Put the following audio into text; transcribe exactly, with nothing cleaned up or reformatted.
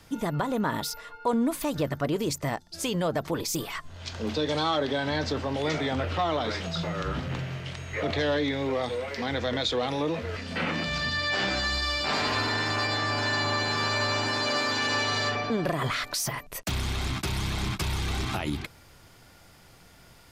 I de Vale Mas, on no feia de periodista, sinó de policia. It'll take an hour to get an answer from Olympia on the car license. Look, Harry, you uh, mind if I mess around a little? Relaxa't. Ai.